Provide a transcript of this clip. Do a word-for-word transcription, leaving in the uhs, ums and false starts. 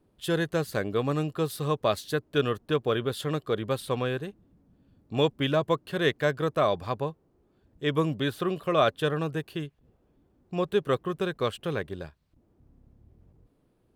ମଞ୍ଚରେ ତା' ସାଙ୍ଗମାନଙ୍କ ସହ ପାଶ୍ଚାତ୍ୟ ନୃତ୍ୟ ପରିବେଷଣ କରିବା ସମୟରେ ମୋ ପିଲା ପକ୍ଷରେ ଏକାଗ୍ରତା ଅଭାବ ଏବଂ ବିଶୃଙ୍ଖଳ ଆଚରଣ ଦେଖି ମୋତେ ପ୍ରକୃତରେ କଷ୍ଟ ଲାଗିଲା।